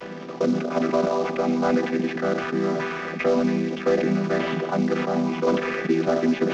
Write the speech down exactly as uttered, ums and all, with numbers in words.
Und haben wir auch dann meine Tätigkeit für Germany Trade Invest angefangen. Und wie gesagt, bin ich